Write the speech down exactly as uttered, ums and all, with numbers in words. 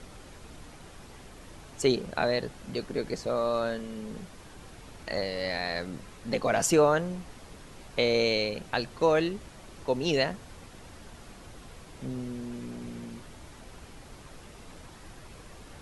Sí, a ver, yo creo que son eh, decoración, eh, alcohol, comida, mm,